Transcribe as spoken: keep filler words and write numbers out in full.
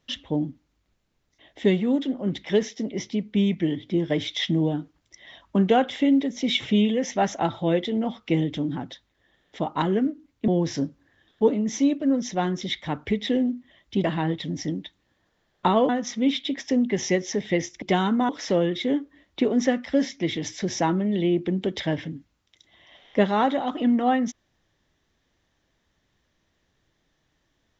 Ursprung. Für Juden und Christen ist die Bibel die Richtschnur. Und dort findet sich vieles, was auch heute noch Geltung hat. Vor allem in Mose, wo in siebenundzwanzig Kapiteln die erhalten sind. Auch als wichtigsten Gesetze festgelegt, damals auch solche, die unser christliches Zusammenleben betreffen. Gerade auch im Neuen